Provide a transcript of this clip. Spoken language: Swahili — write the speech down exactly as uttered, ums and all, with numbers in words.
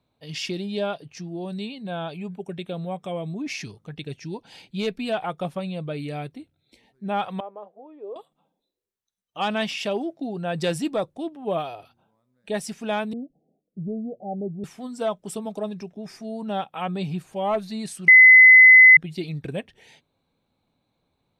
sheria chuoni na yupo katika mwaka wa mwisho katika chuo, ye pia akafanya baiati. Na mama huyo ana shauku na jaziba kubwa kiasi fulani. Yeye amejifunza kusoma Qur'an tukufu na amehifadhi sura kupitia internet.